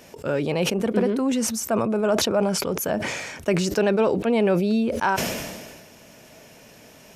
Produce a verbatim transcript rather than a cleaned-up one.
jiných interpretů, mm-hmm. že jsem se tam objevila třeba na sloce, takže to nebylo úplně nový a